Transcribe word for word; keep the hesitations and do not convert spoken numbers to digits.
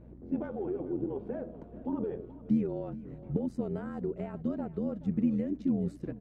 Se vai morrer alguns inocentes, tudo bem. Pior, Bolsonaro é adorador de brilhante Ustra.